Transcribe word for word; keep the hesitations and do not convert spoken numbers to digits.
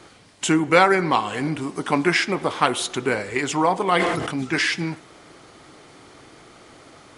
to bear in mind that the condition of the House today is rather like the condition